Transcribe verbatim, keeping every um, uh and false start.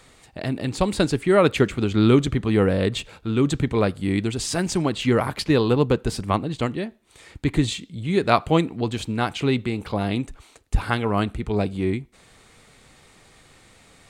And in some sense, if you're at a church where there's loads of people your age, loads of people like you, there's a sense in which you're actually a little bit disadvantaged, aren't you? Because you at that point will just naturally be inclined to hang around people like you.